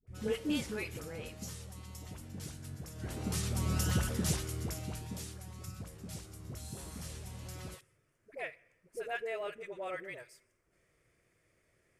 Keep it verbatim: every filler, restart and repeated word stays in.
Whitney is great for raves. Okay, so that day a lot of people bought Arduinos.